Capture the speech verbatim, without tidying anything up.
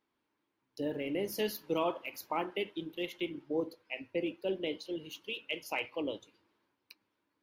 The Renaissance brought expanded interest in both empirical natural history and psychology.